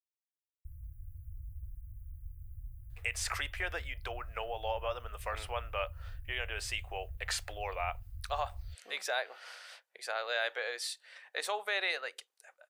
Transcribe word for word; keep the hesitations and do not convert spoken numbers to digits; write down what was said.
It's creepier that you don't know a lot about them in the first mm. one, but if you're going to do a sequel, explore that. Oh, exactly. Exactly, aye, but it's it's all very, like,